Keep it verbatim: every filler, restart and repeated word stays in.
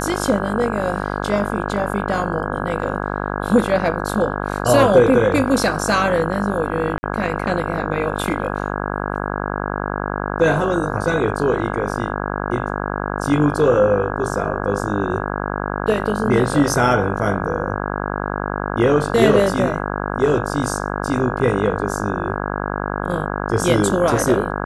之前的那个 Jeffrey Jeffrey Dahmer 的那个，我觉得还不错。虽然我并、哦、对对并不想杀人，但是我觉得看看那个还蛮有趣的。对啊，他们好像有做一个戏，一几乎做了不少，都是对，都是连续杀人犯的，也有也有纪也有纪纪录片，也有就是嗯，就是演出来的。就是